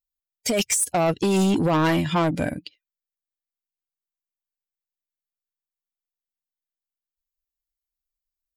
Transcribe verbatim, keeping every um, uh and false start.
Text av E Y Harburg.